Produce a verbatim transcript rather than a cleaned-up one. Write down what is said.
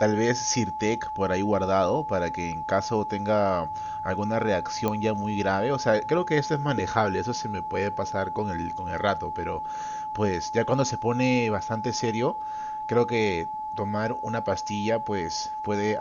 tal vez Sirtec por ahí guardado para que en caso tenga alguna reacción ya muy grave. O sea, creo que eso es manejable, eso se me puede pasar con el, con el rato, pero pues ya cuando se pone bastante serio, creo que tomar una pastilla pues puede